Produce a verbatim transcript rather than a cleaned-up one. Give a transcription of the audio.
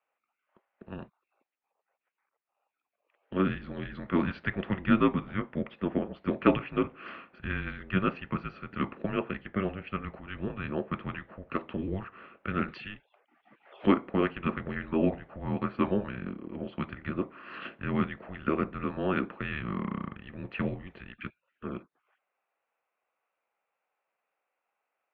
Hmm. Ouais, ils ont, ils ont perdu. C'était contre le Ghana, bah, déjà, pour petite information, c'était en quart de finale. Et le Ghana, s'il passait, c'était la première équipe à aller en demi-finale de Coupe du Monde. Et en fait, ouais, du coup, carton rouge, penalty. Ouais, première équipe d'Afrique. Bon, il y a eu le Maroc, du coup, euh, récemment, mais euh, avant, ça aurait été le Ghana. Et ouais, du coup, ils l'arrêtent de la main, et après, euh, ils vont tirer au but, et puis, euh,